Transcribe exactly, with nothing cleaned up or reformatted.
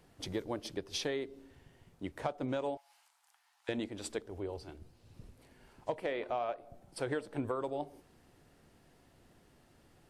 Once you get, once you get the shape, you cut the middle, then you can just stick the wheels in. Okay, uh, so here's a convertible.